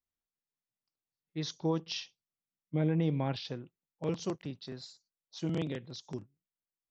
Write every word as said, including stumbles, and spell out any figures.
His coach, Melanie Marshall, also teaches swimming at the school.